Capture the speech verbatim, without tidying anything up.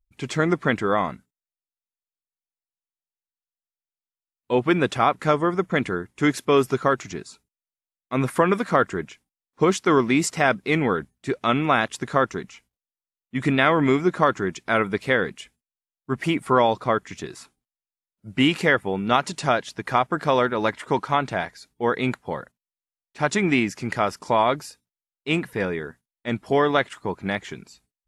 To turn the printer on. Open the top cover of the printer to expose the cartridges. On the front of the cartridge, push the release tab inward to unlatch the cartridge. You can now remove the cartridge out of the carriage. Repeat for all cartridges. Be careful not to touch the copper-colored electrical contacts or ink port. Touching these can cause clogs, ink failure, and poor electrical connections.